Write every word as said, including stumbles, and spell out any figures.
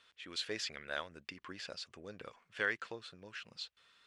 She was facing him now in the deep recess of the window, very close and motionless.